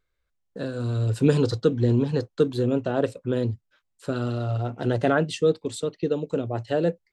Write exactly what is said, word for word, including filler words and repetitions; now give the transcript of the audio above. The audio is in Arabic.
آه، في مهنة الطب، لأن مهنة الطب زي ما أنت عارف أمانة. فأنا كان عندي شوية كورسات كده ممكن أبعتها لك،